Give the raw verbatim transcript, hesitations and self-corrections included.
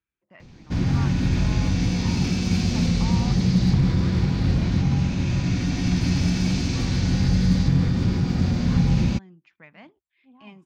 the adrenal driven. Yes. And